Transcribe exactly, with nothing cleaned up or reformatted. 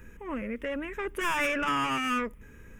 โอ้ยเจไม่เข้าใจหรอก